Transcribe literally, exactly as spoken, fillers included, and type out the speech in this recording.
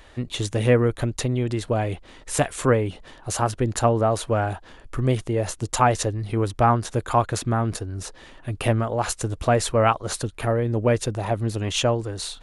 As the hero continued his way, set free, as has been told elsewhere, Prometheus, the Titan, who was bound to the Caucasus Mountains, and came at last to the place where Atlas stood carrying the weight of the heavens on his shoulders.